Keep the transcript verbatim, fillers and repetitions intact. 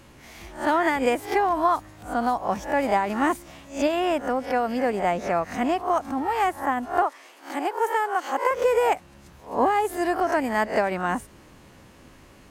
そうなんです。今日もそのお一人であります ジェイエー 東京緑代表金子智康さんと金子さんの畑でお会いすることになっております。